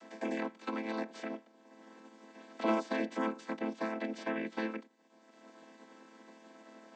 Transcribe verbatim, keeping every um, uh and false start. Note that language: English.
in the upcoming election. Also, drugs have been found in cherry flavored